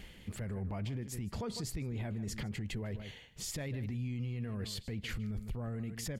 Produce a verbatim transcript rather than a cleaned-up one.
federal budget. It's the closest thing we have in this country to a State of the Union or a speech from the throne, except